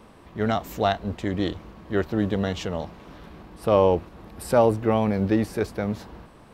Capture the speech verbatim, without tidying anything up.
you're not flat in two D, you're three-dimensional. So cells grown in these systems